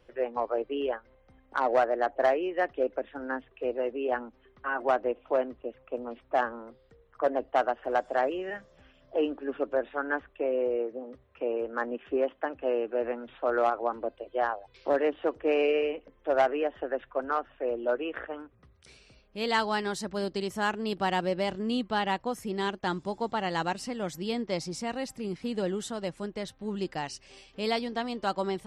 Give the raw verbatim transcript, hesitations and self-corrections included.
beben o bebían agua de la traída, que hay personas que bebían agua de fuentes que no están conectadas a la traída, e incluso personas que, que manifiestan que beben solo agua embotellada. Por eso que todavía se desconoce el origen. El agua no se puede utilizar ni para beber ni para cocinar, tampoco para lavarse los dientes, y se ha restringido el uso de fuentes públicas. El ayuntamiento ha